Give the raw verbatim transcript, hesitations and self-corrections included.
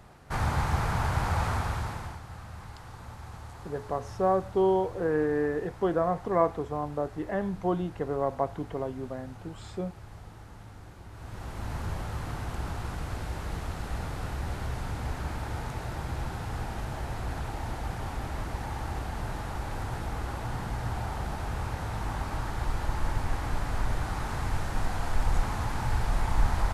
ed è passato, eh, e poi da un altro lato sono andati Empoli che aveva battuto la Juventus.